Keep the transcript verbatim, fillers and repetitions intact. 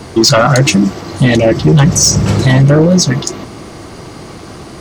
Use our archer, and our two knights, and our wizard.